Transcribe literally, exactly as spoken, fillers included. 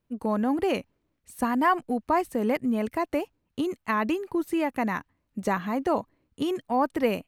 ᱜᱚᱱᱚᱝ ᱨᱮ ᱥᱟᱱᱟᱢ ᱩᱯᱟᱹᱭ ᱥᱮᱞᱮᱫ ᱧᱮᱞ ᱠᱟᱛᱮ ᱤᱧ ᱟᱹᱰᱤᱧ ᱠᱩᱥᱤ ᱟᱠᱟᱱᱟ ᱾ ᱡᱟᱦᱟᱸᱭ ᱫᱚ ᱤᱧ ᱚᱛᱨᱮ